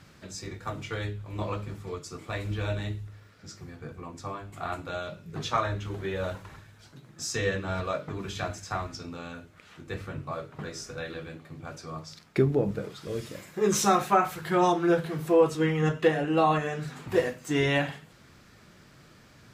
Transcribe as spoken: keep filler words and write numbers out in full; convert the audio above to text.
and see the country. I'm not looking forward to the plane journey. It's going to be a bit of a long time, and uh, the challenge will be uh, seeing uh, like all the shanty towns and the, the different like places that they live in compared to us. Good one, Bills, like it. In South Africa, I'm looking forward to eating a bit of lion, a bit of deer.